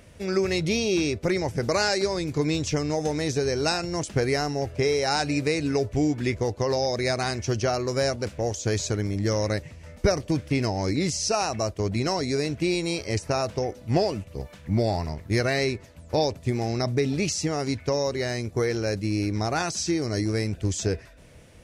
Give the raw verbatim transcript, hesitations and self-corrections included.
Lunedì primo febbraio incomincia un nuovo mese dell'anno, speriamo che a livello pubblico colori arancio, giallo, verde possa essere migliore per tutti noi. Il sabato di noi juventini è stato molto buono, direi ottimo, una bellissima vittoria in quella di Marassi, una Juventus